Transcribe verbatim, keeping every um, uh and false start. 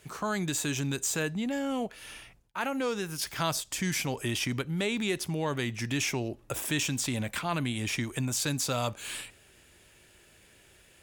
concurring decision that said, you know, I don't know that it's a constitutional issue, but maybe it's more of a judicial efficiency and economy issue in the sense of